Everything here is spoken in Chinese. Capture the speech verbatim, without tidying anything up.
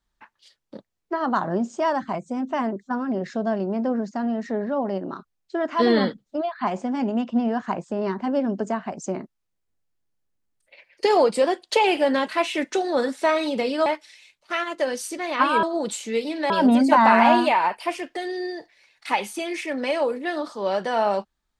那瓦伦西亚的海鲜饭，刚刚你说的里面都是相当于是肉类的嘛？就是它为什么？嗯。因为海鲜饭里面肯定有海鲜呀，它为什么不加海鲜？对，我觉得这个呢，它是中文翻译的一个它的西班牙语误区，因为啊，明名字叫白白了。雅，它是跟海鲜是没有任何的